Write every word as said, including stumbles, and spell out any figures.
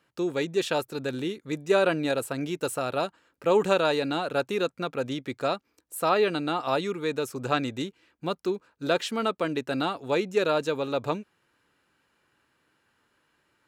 ಮತ್ತು ವೈದ್ಯಶಾಸ್ತ್ರದಲ್ಲಿ ವಿದ್ಯಾರಣ್ಯರ ಸಂಗೀತಸಾರ, ಪ್ರೌಢರಾಯನ ರತಿರತ್ನ ಪ್ರದೀಪಿಕಾ, ಸಾಯಣನ ಆಯುರ್ವೇದ ಸುಧಾನಿಧಿ ಮತ್ತು ಲಕ್ಷ್ಮಣ ಪಂಡಿತನ ವೈದ್ಯರಾಜವಲ್ಲಭಂ